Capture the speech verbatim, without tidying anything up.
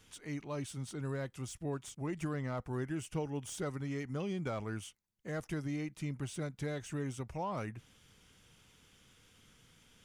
Eight licensed interactive sports wagering operators totaled seventy-eight million dollars after the eighteen percent tax rate is applied.